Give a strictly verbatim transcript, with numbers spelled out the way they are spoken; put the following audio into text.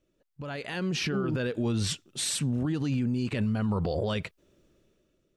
but I am sure mm. that it was really unique and memorable. Like,